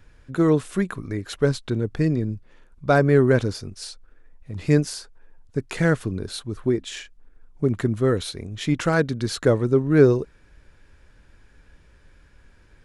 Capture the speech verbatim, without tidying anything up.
The girl frequently expressed an opinion by mere reticence, and hence the carefulness with which, when conversing, she tried to discover the real